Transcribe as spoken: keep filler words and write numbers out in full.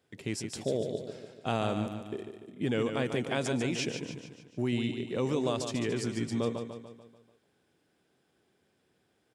the case of toll. Um, you know, I think as a nation, we, over the last two years of these mo